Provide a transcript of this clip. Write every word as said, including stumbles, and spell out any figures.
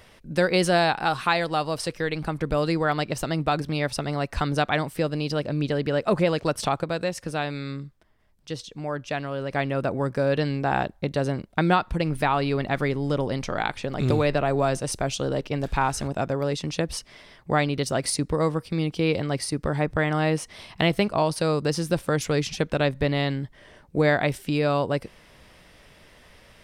there is a, a higher level of security and comfortability where I'm like, if something bugs me or if something like comes up, I don't feel the need to like immediately be like, okay, like let's talk about this, because I'm just more generally like, I know that we're good and that it doesn't, I'm not putting value in every little interaction like mm. the way that I was, especially like in the past and with other relationships where I needed to like super over communicate and like super hyper analyze. And I think also this is the first relationship that I've been in where I feel like